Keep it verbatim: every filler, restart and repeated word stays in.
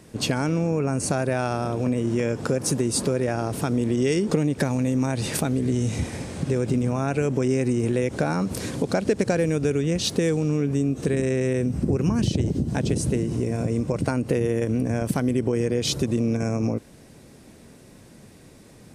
Ce anul, lansarea unei cărți de istoria familiei, cronica unei mari familii de odinioară, boierii Leca, o carte pe care ne-o dăruiește unul dintre urmașii acestei importante familii boierești din Moldova.